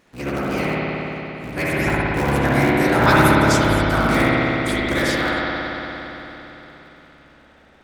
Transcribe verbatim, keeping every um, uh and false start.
Quiero también reflejar públicamente la manifestación también impresa